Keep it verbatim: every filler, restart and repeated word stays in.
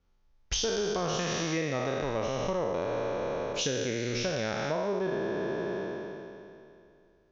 przeważnie nader poważną chorobę. Wszelkie wzruszenia mogłyby